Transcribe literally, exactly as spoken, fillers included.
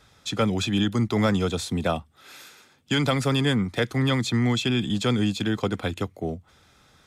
시간 오십일 분 동안 이어졌습니다. 윤 당선인은 대통령 집무실 이전 의지를 거듭 밝혔고